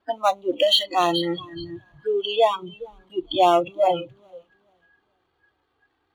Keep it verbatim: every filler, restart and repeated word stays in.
เป็นวันหยุดราชการนะรู้หรือยังหยุดยาวด้วย